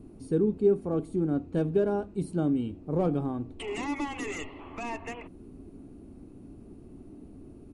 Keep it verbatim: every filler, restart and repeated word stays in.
سروکی فراکسیونا تفگرا اسلامی راگهاند